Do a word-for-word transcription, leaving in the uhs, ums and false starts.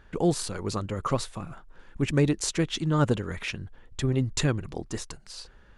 It also was under a crossfire, which made it stretch in either direction to an interminable distance.